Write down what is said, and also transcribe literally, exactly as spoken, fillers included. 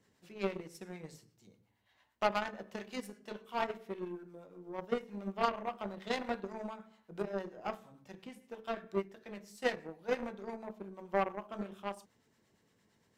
في ال سبعمائة وستين. طبعا التركيز التلقائي في وظيفة المنظار الرقمي غير مدعومة عفوا التركيز التلقائي بتقنية السيرفو غير مدعومة في المنظار الرقمي الخاص